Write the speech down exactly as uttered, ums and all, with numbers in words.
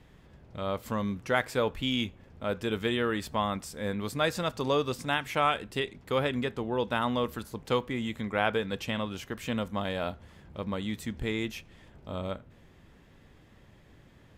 uh, from DraxLP uh, did a video response and was nice enough to load the snapshot. T go ahead and get the world download for Sliptopia. You can grab it in the channel description of my uh, of my YouTube page. Uh,